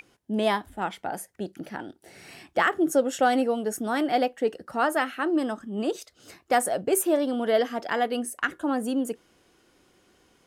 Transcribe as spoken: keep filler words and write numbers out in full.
mehr Fahrspaß bieten kann. Daten zur Beschleunigung des neuen Electric Corsa haben wir noch nicht. Das bisherige Modell hat allerdings acht Komma sieben Sekunden